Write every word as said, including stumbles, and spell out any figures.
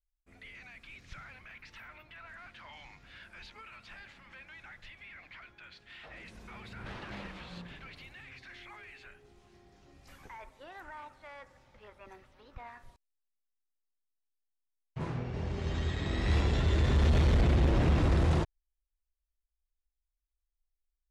Die Energie zu einem externen Generator um. Es würde uns helfen, wenn du ihn aktivieren könntest. Er ist außerhalb des Schiffes, durch die nächste Schleuse. Adieu, Ratchet. Wir sehen uns wieder.